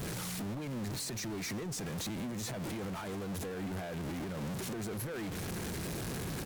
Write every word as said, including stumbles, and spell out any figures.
wind situation incidents. You, you just have you have an island there. You had you know there's a very